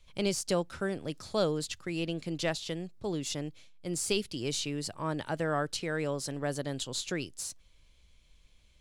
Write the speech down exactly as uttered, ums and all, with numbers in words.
and is still currently closed, creating congestion, pollution, and safety issues on other arterials and residential streets.